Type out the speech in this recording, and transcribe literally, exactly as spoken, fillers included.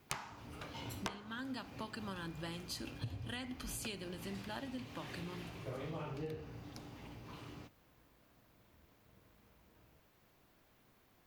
Nel manga Pokémon Adventure, Red possiede un esemplare del Pokémon.